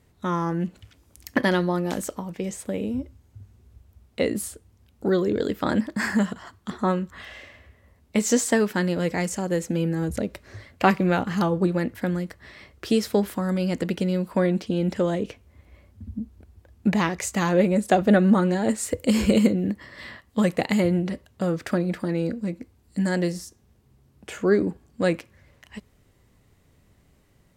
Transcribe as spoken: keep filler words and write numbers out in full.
Um, and then Among Us, obviously, is really, really fun. um, it's just so funny. Like, I saw this meme that was, like, talking about how we went from, like, peaceful farming at the beginning of quarantine to, like, backstabbing and stuff in Among Us in, like, the end of twenty twenty. Like, and that is true. Like,